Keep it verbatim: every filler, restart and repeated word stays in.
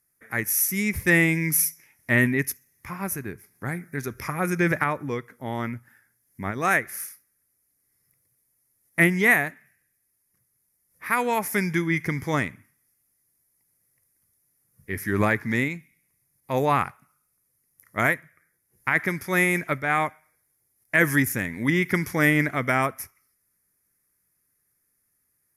I see things and it's positive, right? There's a positive outlook on my life. And yet, how often do we complain? If you're like me, a lot, right? I complain about everything. We complain about